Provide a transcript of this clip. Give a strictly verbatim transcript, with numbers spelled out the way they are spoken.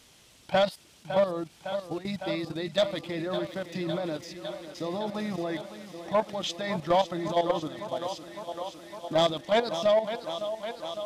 pest bird will eat these, and they defecate every fifteen minutes. So they'll leave like purplish stained droppings all over the place. Now the plant itself,